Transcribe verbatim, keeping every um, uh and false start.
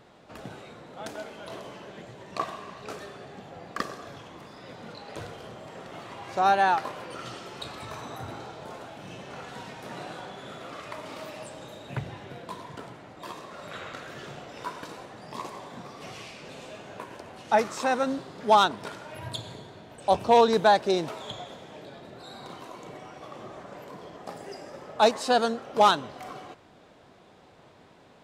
Side out. Eight, seven, one. I'll call you back in. Eight, seven, one.